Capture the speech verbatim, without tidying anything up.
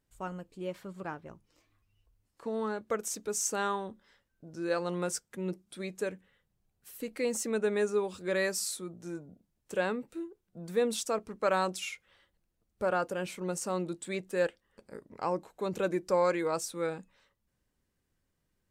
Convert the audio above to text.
de forma que lhe é favorável. Com a participação de Elon Musk no Twitter, fica em cima da mesa o regresso de Trump? Devemos estar preparados para a transformação do Twitter, algo contraditório à sua